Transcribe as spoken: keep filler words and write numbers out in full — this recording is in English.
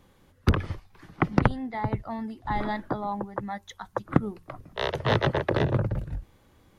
Bean died on the island along with much of the crew.